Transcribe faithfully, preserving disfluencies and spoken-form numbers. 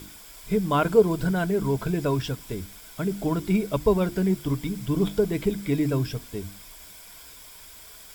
हे मार्गरोधनाने रोखले जाऊ शकते आणि कोणतीही अपवर्तनी त्रुटी दुरुस्त देखील केली जाऊ शकते.